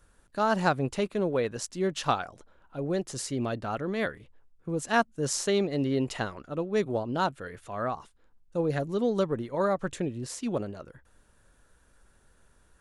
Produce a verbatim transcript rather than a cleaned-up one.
God having taken away this dear child, I went to see my daughter Mary, who was at this same Indian town, at a wigwam not very far off, though we had little liberty or opportunity to see one another.